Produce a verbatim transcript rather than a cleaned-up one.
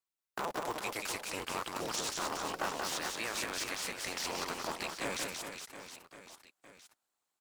Kaupunkiin keksittiin tuhatkuusisataaluvun alussa ja pian selvästi keksittiin Suomen kotiin töihin.